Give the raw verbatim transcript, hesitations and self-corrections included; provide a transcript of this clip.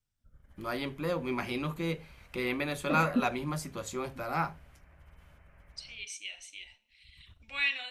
No hay empleo. Me imagino que, que en Venezuela la misma situación estará. Sí, sí, así es. Bueno,